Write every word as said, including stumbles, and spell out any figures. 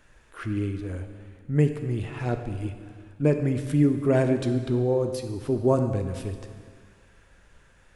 Creator, make me happy. Let me feel gratitude towards you for one benefit.